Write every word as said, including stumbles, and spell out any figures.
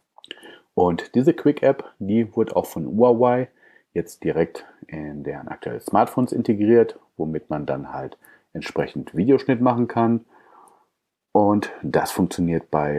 Und diese Quick App, die wird auch von Huawei jetzt direkt in deren aktuellen Smartphones integriert, womit man dann halt entsprechend Videoschnitt machen kann. Und das funktioniert bei